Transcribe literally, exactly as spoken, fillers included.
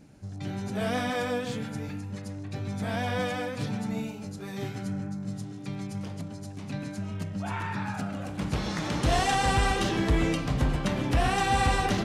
Imagine me, imagine me, babe. Wow.